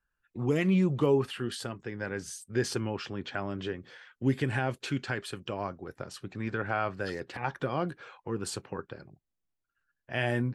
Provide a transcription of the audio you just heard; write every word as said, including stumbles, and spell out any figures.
when you go through something that is this emotionally challenging, we can have two types of dog with us. We can either have the attack dog or the support animal. And